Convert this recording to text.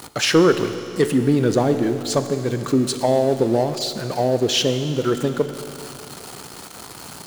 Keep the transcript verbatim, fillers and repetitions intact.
Assuredly, if you mean as I do, something that includes all the loss and all the shame that are thinkable.